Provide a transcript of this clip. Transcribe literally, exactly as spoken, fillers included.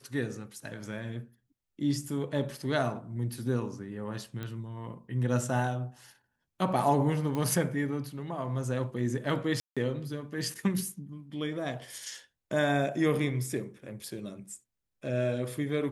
portuguesa, percebes? É, isto é Portugal, muitos deles, e eu acho mesmo engraçado. Opa, alguns no bom sentido, outros no mau, mas é o país, é o país que temos, é o país que temos de lidar. Ah, E eu rimo sempre, é impressionante. Ah, fui ver o